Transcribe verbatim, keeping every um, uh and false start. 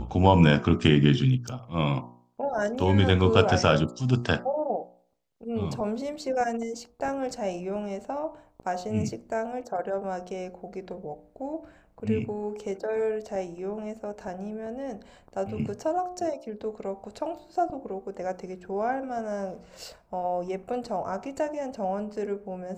고맙네. 그렇게 얘기해 주니까. 어, 어, 도움이 아니야. 된 것 그, 같아서 아주 뿌듯해. 어, 음, 어, 점심시간에 식당을 잘 이용해서 맛있는 음, 식당을 저렴하게 고기도 먹고, 음, 그리고 계절 잘 이용해서 다니면은 나도 그 음, 철학자의 길도 그렇고 청수사도 그렇고 내가 되게 좋아할 만한 어, 예쁜 정, 아기자기한 정원들을 보면서